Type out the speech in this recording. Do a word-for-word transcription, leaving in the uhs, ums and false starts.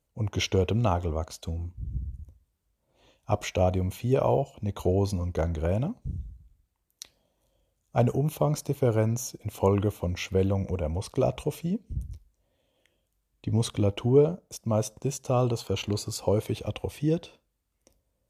und gestörtem Nagelwachstum. Ab Stadium vier auch Nekrosen und Gangräne. Eine Umfangsdifferenz infolge von Schwellung oder Muskelatrophie. Die Muskulatur ist meist distal des Verschlusses häufig atrophiert.